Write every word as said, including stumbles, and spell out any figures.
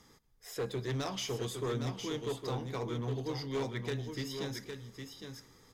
Cette démarche reçoit un écho important car de nombreux joueurs de qualité s'y inscrivent.